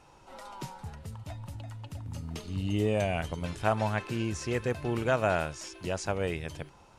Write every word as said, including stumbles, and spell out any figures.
Ya, yeah, comenzamos aquí siete pulgadas, ya sabéis, este